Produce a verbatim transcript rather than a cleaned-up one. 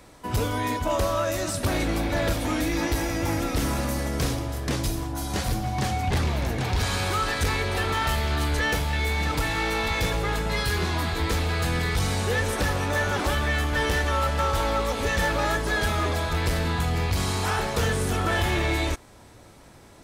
Louis boy is waiting there for you. Gonna take the light and take me away from you. There's nothing that a hundred men or more could ever do. I bless the rain.